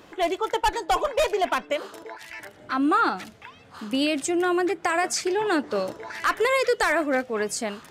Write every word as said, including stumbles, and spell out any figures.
Ready করতে পারতেন তখন বিয়ে দিলে পারতেন। আম্মা, বিয়ের জন্য আমাদের তাড়া ছিল না তো, আপনারাই তো তাড়াহুড়া করেছেন।